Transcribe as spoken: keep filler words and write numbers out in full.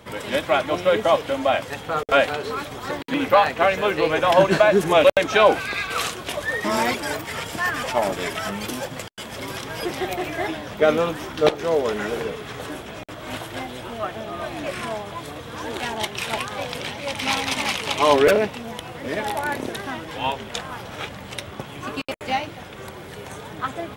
That's right, go straight across, come back. Hey, you try, turn your moves a little bit, don't hold it back too much, let him show. Got a little, little drawer in there, look at it. Oh, really? Yeah. Wow.